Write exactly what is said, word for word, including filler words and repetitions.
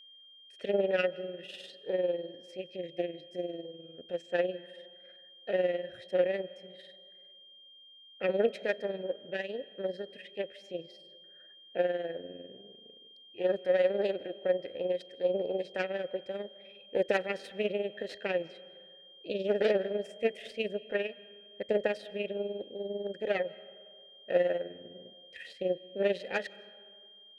determinados uh, sítios, desde passeios, uh, restaurantes. Há muitos que já estão bem, mas outros que é preciso. Uh, eu também me lembro, quando ainda, ainda estava em Alcoitão, eu estava a subir em Cascais e eu lembro-me de ter torcido o pé a tentar subir um, um degrau. Uh, torcido. Mas acho que